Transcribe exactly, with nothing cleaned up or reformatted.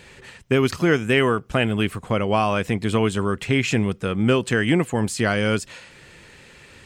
it was clear that they were planning to leave for quite a while. I think there's always a rotation with the military uniform C I Os.